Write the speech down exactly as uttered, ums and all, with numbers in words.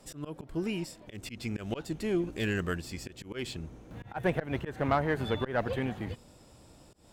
and local police and teaching them what to do in an emergency situation. I think having the kids come out here is a great opportunity.